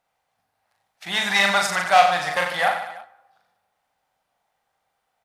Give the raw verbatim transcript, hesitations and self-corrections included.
Fees reimbursement का आपने जिक्र किया।